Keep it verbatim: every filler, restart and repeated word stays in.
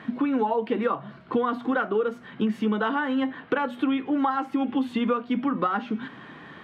Queen Walk ali, ó, com as curadoras em cima da rainha, pra destruir o máximo possível aqui por baixo.